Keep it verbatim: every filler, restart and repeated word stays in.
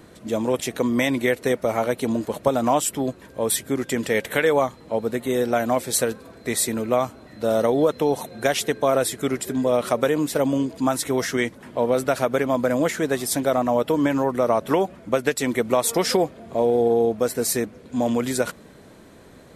جمرود چې کوم مین ګیټ ته په هغه کې موږ په خپل ناستو او سکیورټي ټیم ته اټ کړی و او بده کې لاین افیسر تحسین الله د راووتو غشت لپاره سکیورټي خبرې سره مونږ منځ کې وشوي او بس د خبرې ما باندې وشوي د چې څنګه رانوتو مین روډ لراتلو بس د ټیم کې بلاست وشو او بس د معمولی زخ